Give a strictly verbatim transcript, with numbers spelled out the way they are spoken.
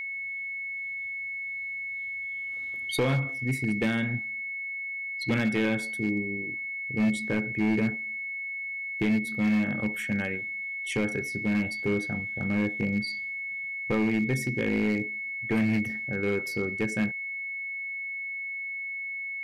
So once this is done, it's gonna tell us to launch that builder. Then it's gonna optionally show us that it's gonna install some, some other things, but we basically don't need a lot, so just